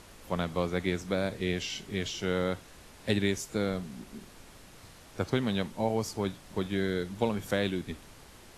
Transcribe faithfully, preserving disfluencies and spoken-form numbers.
van ebbe az egészbe, és, és egyrészt, tehát hogy mondjam, ahhoz, hogy, hogy valami fejlődni